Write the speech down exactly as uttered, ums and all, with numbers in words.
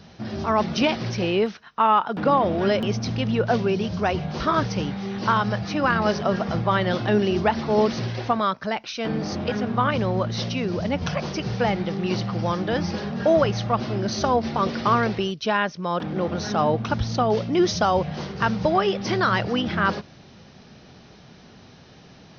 Our objective, our goal is to give you a really great party. Um, two hours of vinyl-only records from our collections. It's a vinyl stew, an eclectic blend of musical wonders, always frothing the soul, funk, R and B, jazz, mod, northern soul, club soul, new soul, and boy, tonight we have